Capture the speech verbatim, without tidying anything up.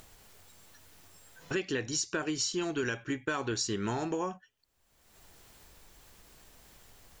Avec la disparition de la plupart de ses membres,